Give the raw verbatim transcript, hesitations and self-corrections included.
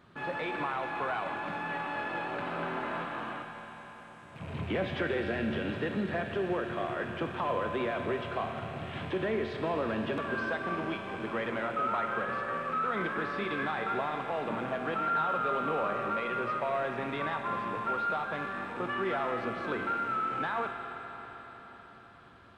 To eight miles per hour. Yesterday's engines didn't have to work hard to power the average car. Today's smaller engine of the second week of the Great American Bike Race. During the preceding night, Lon Haldeman had ridden out of Illinois and made it as far as Indianapolis before stopping for three hours of sleep. Now it...